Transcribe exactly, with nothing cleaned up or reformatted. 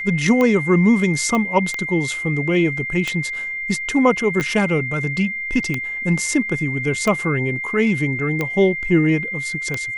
The joy of removing some obstacles from the way of the patients is too much overshadowed by the deep pity and sympathy with their suffering and craving during the whole period of successive